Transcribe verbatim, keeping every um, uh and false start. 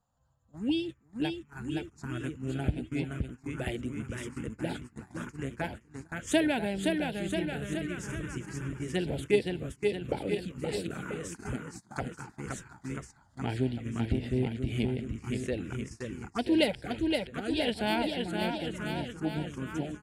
Oui, oui, oui. Seul bagage, seul bagage, seul bagage, seul parce que, seul parce que, bah oui, laisse la, laisse la, ma jolie, ma jolie, en tous les cas, en tous les cas, il y a ça, il y a ça, il y a ça,